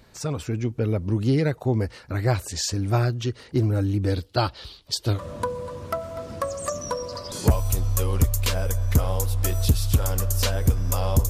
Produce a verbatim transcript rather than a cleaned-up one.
Stanno su e giù per la brughiera come ragazzi selvaggi in una libertà. Sta... Walking through the catacombs, bitches trying to tag along.